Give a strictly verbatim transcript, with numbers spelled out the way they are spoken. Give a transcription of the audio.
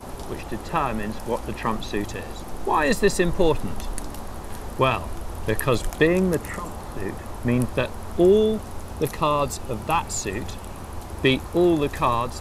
which determines what the trump suit is. Why is this important? Well, because being the trump suit means that all the cards of that suit beat all the cards